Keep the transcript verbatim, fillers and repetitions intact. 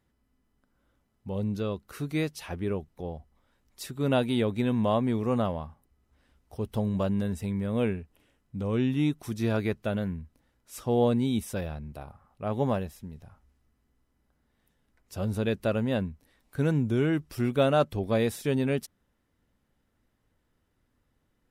먼저 크게 자비롭고 측은하게 여기는 마음이 우러나와 고통받는 생명을 널리 구제하겠다는 서원이 있어야 한다 라고 말했습니다. 전설에 따르면 그는 늘 불가나 도가의 수련인을